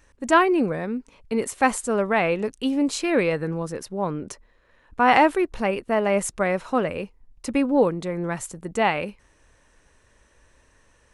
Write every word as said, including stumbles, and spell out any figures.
The dining room, in its festal array, looked even cheerier than was its wont. By every plate there lay a spray of holly, to be worn during the rest of the day.